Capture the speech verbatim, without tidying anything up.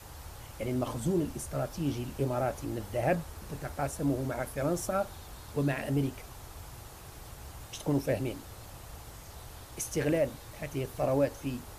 يعني المخزون الاستراتيجي الإماراتي من الذهب تتقاسمه مع فرنسا ومع أمريكا، باش تكونوا فاهمين. استغلال هذه الثروات في